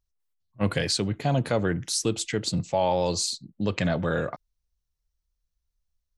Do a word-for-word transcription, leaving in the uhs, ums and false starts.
Okay, so we kind of covered slips, trips, and falls, looking at where